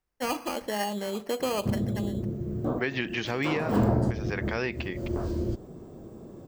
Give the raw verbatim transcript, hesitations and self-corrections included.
No, o sea, me gusta todo prácticamente. ¿Ves? Yo, yo sabía, pues, acerca de que